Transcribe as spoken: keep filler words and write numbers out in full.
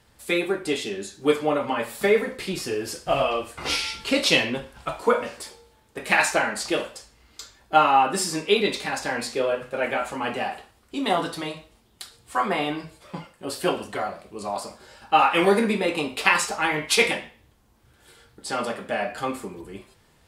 favorite dishes with one of my favorite pieces of kitchen equipment, the cast iron skillet. Uh, this is an eight inch cast iron skillet that I got from my dad. He mailed it to me from Maine. It was filled with garlic. It was awesome. Uh, and we're going to be making cast iron chicken, which sounds like a bad kung fu movie.